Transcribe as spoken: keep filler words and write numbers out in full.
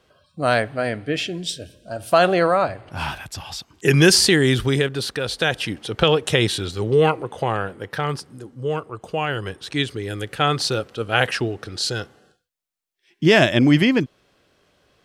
My, my ambitions have finally arrived. Ah, that's awesome. In this series, we have discussed statutes, appellate cases, the warrant requirement, the, con- the warrant requirement, excuse me, and the concept of actual consent. Yeah, and we've even